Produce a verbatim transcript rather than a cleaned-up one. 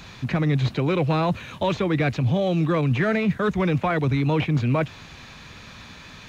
coming in just a little while. Also, we got some homegrown Journey, Earth, Wind and Fire with the Emotions, and much